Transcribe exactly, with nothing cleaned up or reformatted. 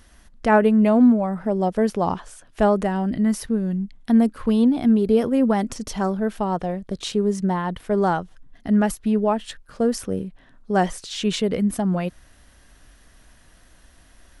Doubting no more her lover's loss, fell down in a swoon, and the queen immediately went to tell her father that she was mad for love, and must be watched closely, lest she should in some way